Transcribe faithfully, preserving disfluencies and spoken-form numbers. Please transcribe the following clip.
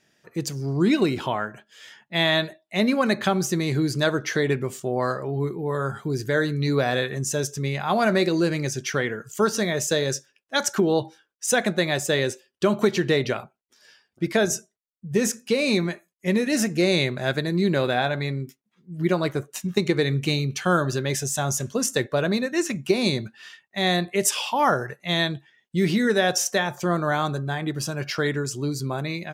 It's really hard. And anyone that comes to me who's never traded before or, or who is very new at it and says to me, I want to make a living as a trader. First thing I say is, that's cool. Second thing I say is, don't quit your day job. Because this game, and it is a game, Evan, and you know that. I mean, we don't like to think of it in game terms. It makes it sound simplistic, but I mean, it is a game and it's hard. And you hear that stat thrown around that ninety percent of traders lose money.